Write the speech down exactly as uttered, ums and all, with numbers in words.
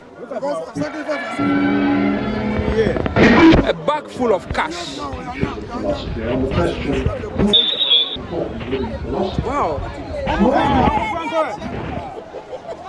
A bag full of cash. Wow.